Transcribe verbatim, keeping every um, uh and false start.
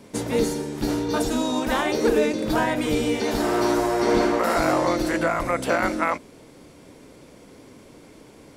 Machst du dein Glück bei mir? Und die Damen und Herren am